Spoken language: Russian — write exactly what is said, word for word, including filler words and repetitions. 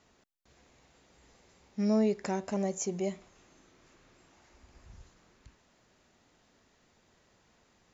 ну и как она тебе